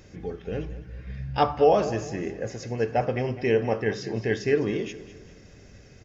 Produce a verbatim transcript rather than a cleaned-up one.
importante. Após esse, essa segunda etapa vem um, ter, uma terceiro, um terceiro eixo,